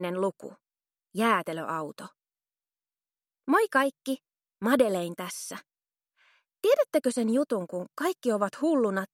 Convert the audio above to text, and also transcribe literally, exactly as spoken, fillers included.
luku. Jäätelöauto. Moi kaikki, Madeleine tässä. Tiedättekö sen jutun, kun kaikki ovat hulluna